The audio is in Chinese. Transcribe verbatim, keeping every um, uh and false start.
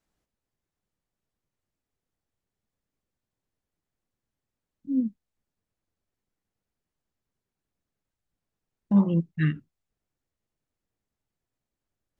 嗯，我明白。